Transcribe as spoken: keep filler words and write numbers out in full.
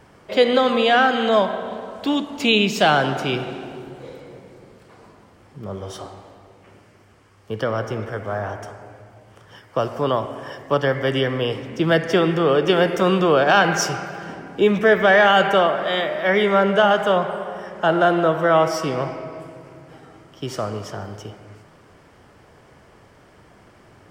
Che nomi hanno tutti i santi? Non lo so. Mi trovate impreparato. Qualcuno potrebbe dirmi: ti metti un due, ti metto un due. Anzi, impreparato e rimandato all'anno prossimo. Chi sono i santi?